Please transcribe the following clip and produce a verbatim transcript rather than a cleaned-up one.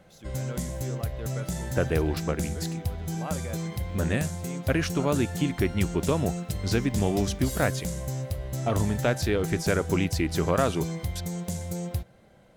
Тадеуш Барвінський. Мене арештували кілька днів по тому за відмову у співпраці. Аргументація офіцера поліції цього разу